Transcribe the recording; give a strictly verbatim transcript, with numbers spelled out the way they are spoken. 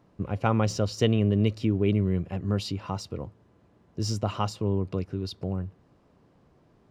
I found myself sitting in the N I C U waiting room at Mercy Hospital. This is the hospital where Blakely was born.